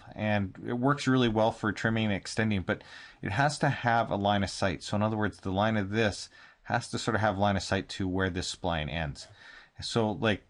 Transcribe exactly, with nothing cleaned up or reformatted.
and it works really well for trimming and extending, but it has to have a line of sight. So in other words, the line of this has to sort of have line of sight to where this spline ends. So like